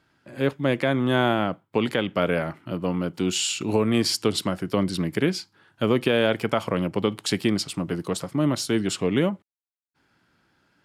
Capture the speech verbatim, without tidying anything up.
Έχουμε κάνει μια πολύ καλή παρέα εδώ με τους γονείς των συμμαθητών της μικρής, εδώ και αρκετά χρόνια. Από τότε που ξεκίνησα, ας πούμε, παιδικό σταθμό, είμαστε στο ίδιο σχολείο.